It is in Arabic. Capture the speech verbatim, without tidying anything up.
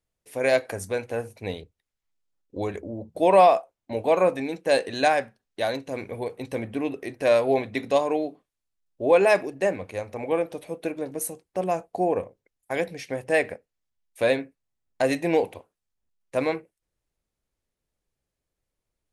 فريقك كسبان ثلاثة اثنين، وال- والكرة مجرد ان انت اللاعب، يعني انت هو انت مديله، انت هو مديك ظهره، وهو اللاعب قدامك، يعني انت مجرد انت تحط رجلك بس هتطلع الكورة، حاجات مش محتاجة. فاهم؟ ادي دي نقطة. تمام.